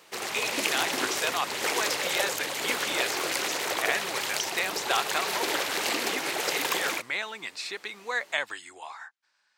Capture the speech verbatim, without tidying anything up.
eighty-nine percent off U S P S and U P S goods. And with the Stamps dot com mobile, you can take care of mailing and shipping wherever you are.